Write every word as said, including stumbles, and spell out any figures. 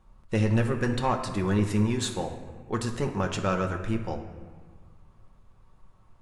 They had never been taught to do anything useful, or to think much about other people.